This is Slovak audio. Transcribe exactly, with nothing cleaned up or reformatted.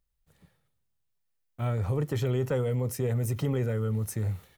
A hovoríte, že lietajú emócie. Medzi kým lietajú emócie?